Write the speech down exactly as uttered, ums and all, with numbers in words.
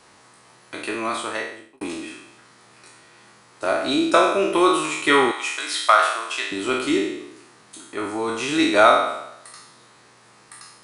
aqui no nosso rack de pluginhos. Tá? E então, com todos os, que eu, os principais que eu utilizo aqui, eu vou desligar